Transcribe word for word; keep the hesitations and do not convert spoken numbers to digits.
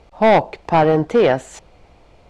hakparentes